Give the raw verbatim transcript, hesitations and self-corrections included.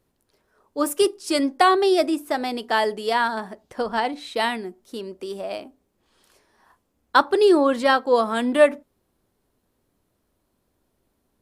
उसकी चिंता में यदि समय निकाल दिया तो हर क्षण कीमती है। अपनी ऊर्जा को हंड्रेड